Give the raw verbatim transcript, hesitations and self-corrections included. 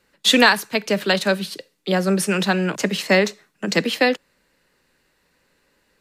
schöner Aspekt, der vielleicht häufig ja so ein bisschen unter den Teppich fällt. Unter den Teppich fällt.